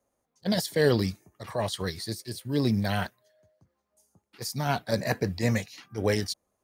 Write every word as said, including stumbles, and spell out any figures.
And that's fairly across race. It's, it's really not, it's not an epidemic the way it's